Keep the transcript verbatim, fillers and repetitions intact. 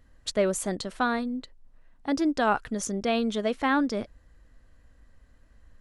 which they were sent to find, and in darkness and danger they found it.